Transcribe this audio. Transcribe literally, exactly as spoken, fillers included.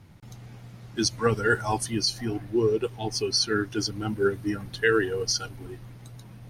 His brother, Alpheus Field Wood, also served as a member of the Ontario Assembly.